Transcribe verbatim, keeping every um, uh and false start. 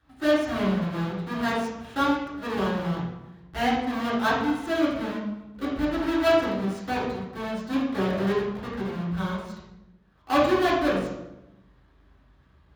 face management who has shrunk the limelight, and uh, I can say of him, it probably wasn't his fault if things did go a little crooked in the past. I'll do my best.